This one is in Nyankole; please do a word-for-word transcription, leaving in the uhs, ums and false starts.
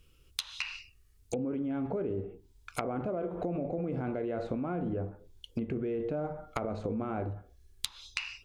Omu Runyankore abantu abarikukomoka omu ihanga lya Somalia nitubeeta Abasomali.